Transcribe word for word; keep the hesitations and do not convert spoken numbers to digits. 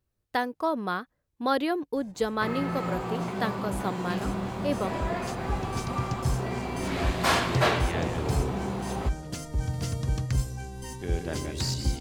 ତାଙ୍କ ମା ମରିୟମ ଉଜ୍ ଜମାନୀଙ୍କ ପ୍ରତି ତାଙ୍କ ସମ୍ମାନ ଏବଂ